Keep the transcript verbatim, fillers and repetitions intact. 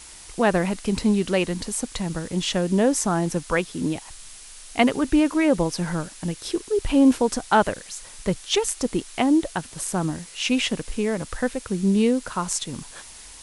Weather had continued late into September and showed no signs of breaking yet, and it would be agreeable to her and acutely painful to others that just at the end of the summer she should appear in a perfectly new costume,